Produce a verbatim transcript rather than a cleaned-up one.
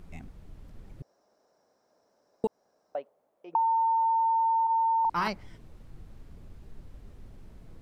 game. Like, I